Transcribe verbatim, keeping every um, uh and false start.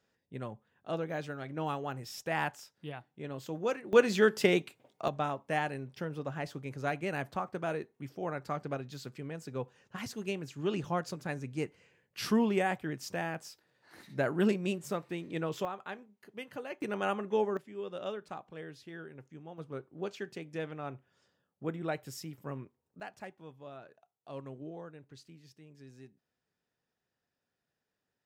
You know, other guys are like, no, I want his stats. Yeah. You know, so what what is your take about that in terms of the high school game? Because, again, I've talked about it before, and I talked about it just a few minutes ago. The high school game, it's really hard sometimes to get truly accurate stats that really mean something. You know, so I'm I'm been collecting them, and I'm going to go over a few of the other top players here in a few moments. But what's your take, Devin, on what do you like to see from that type of uh, an award and prestigious things? Is it